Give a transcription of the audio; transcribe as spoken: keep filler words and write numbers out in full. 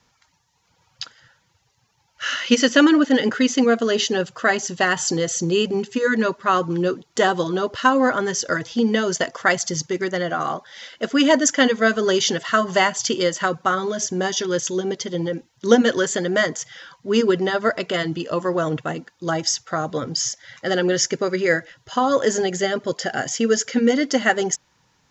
He said, someone with an increasing revelation of Christ's vastness need and fear no problem, no devil, no power on this earth. He knows that Christ is bigger than it all. If we had this kind of revelation of how vast he is, how boundless, measureless, limited, and limitless and immense, we would never again be overwhelmed by life's problems. And then I'm going to skip over here. Paul is an example to us. He was committed to having